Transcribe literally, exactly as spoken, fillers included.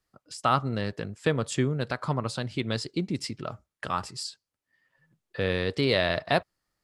starten af den femogtyvende der kommer der så en hel masse indie titler gratis. Øh, det er App